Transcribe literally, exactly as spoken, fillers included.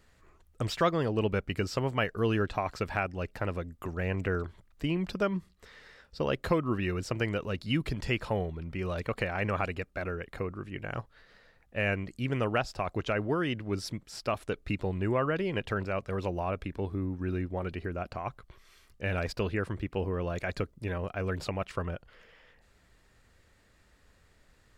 I'm struggling a little bit because some of my earlier talks have had like kind of a grander theme to them. So like code review is something that like you can take home and be like, okay, I know how to get better at code review now. And even the REST talk, which I worried was stuff that people knew already, and it turns out there was a lot of people who really wanted to hear that talk. And I still hear from people who are like, I took, you know, I learned so much from it.